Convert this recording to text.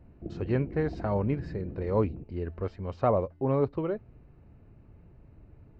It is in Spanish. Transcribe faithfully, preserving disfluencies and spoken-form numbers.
los oyentes a unirse entre hoy y el próximo sábado uno de octubre